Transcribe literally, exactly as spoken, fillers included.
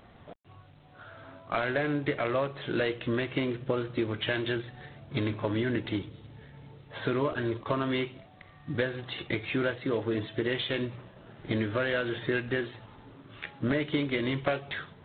I learned a lot, like making positive changes in the community through an economic-based accuracy of inspiration in various fields, making an impact